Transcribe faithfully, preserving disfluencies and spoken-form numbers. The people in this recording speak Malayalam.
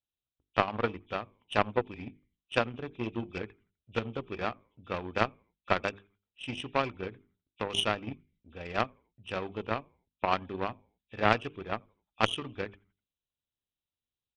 താമ്രലിപ്ത, ചമ്പപുരി, ചന്ദ്രകേതുഗഡ്, ദന്തപുര, ഗൗഡ, കടക്, ശിശുപാൽഗഡ്, തോശാലി, ഗയ, ജൗഗദ, പാണ്ഡുവ, രാജപുര, അസുർഗഡ്,